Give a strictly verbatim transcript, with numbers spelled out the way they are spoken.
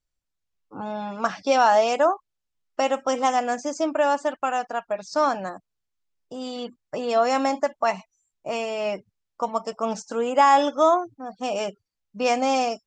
mm, más llevadero, pero pues la ganancia siempre va a ser para otra persona. Y, y obviamente pues eh, como que construir algo eh, viene